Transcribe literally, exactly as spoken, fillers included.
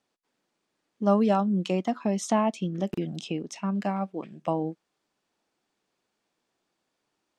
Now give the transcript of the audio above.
老友唔記得去沙田瀝源橋參加援報